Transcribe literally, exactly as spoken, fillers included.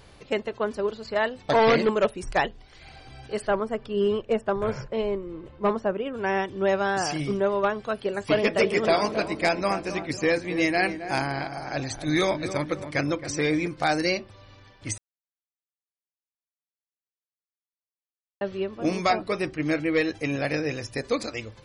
gente con seguro social okay. o número fiscal. Estamos aquí, estamos en, vamos a abrir una nueva, sí. un nuevo banco aquí en la Fíjate cuarenta y uno. Que estábamos platicando antes de que ustedes vinieran a, al estudio, estamos platicando que se ve bien padre. Bien un banco de primer nivel en el área del este, o sea, digo,